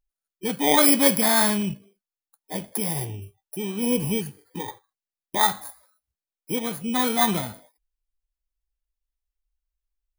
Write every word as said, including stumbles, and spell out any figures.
the boy began again to read his book, but he was no longer